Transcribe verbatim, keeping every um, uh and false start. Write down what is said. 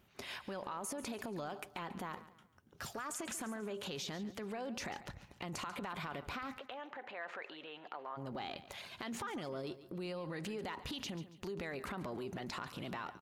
We'll also take a look at that classic summer vacation, the road trip, and talk about how to pack and prepare for eating along the way. And finally, we'll review that peach and blueberry crumble we've been talking about.